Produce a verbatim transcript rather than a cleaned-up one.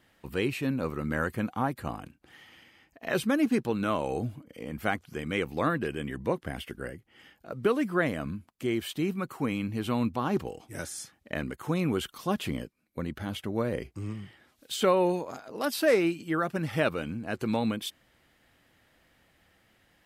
Salvation of an American Icon. As many people know, in fact, they may have learned it in your book, Pastor Greg, uh, Billy Graham gave Steve McQueen his own Bible. Yes. And McQueen was clutching it when he passed away. Mm-hmm. So uh, let's say you're up in heaven at the moment